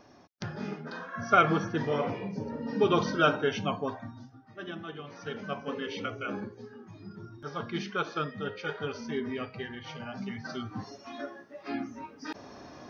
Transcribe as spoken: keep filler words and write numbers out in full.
Szervusz Tibor! Boldog születésnapot! Legyen nagyon szép napod és heted! Ez a kis köszöntő Csökör Szilvia kérésére készül.